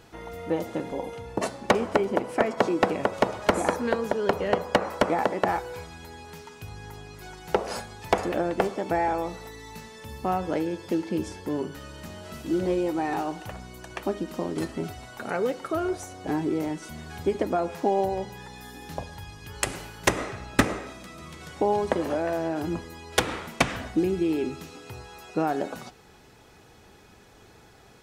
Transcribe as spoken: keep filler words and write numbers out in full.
vegetable. This is a fresh ginger. Yeah. It smells really good. Yeah, it does. So this is about probably two teaspoons. You need about, what do you call this thing? Garlic cloves? Uh, yes. This is about four, four uh, medium garlic.